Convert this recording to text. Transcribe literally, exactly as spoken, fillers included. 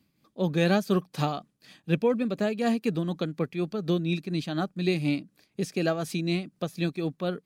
और गहरा सुर्ख था। रिपोर्ट में बताया गया है कि दोनों कनपट्टियों पर दो नील के निशानात मिले हैं। इसके अलावा सीने, पसलियों के ऊपर